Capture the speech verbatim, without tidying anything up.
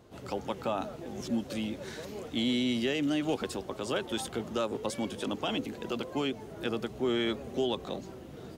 колпака внутри. И я именно его хотел показать. То есть, когда вы посмотрите на памятник, это такой, это такой колокол.